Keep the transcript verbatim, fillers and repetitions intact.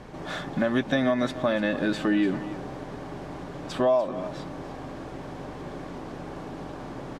And everything on this planet is for you. It's for all of us.